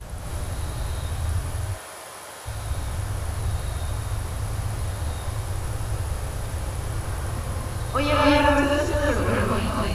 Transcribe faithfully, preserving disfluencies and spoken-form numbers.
Oye,